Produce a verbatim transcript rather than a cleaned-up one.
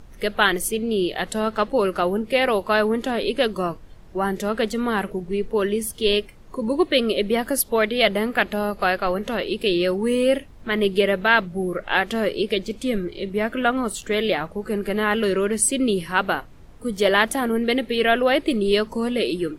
ke pan Sydney ato kapol ka un kero ka un to ike gok wan to ka jamar ku gwi police kek ku bugu ping e biaka sport ya dan ka to ka ka un to ike ye wir manigere babur ato ike jitim e biaka long Australia ku ken kana lo road Sydney haba ku jelata nun bene pira luai tini ye ko le iyum